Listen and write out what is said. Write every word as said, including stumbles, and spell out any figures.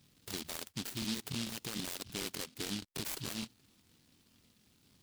privaten Kliniken der Marburger Wohn bislang?